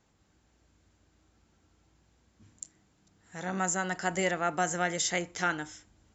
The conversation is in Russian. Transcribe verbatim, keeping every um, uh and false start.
рамазана кадырова обозвали шайтанов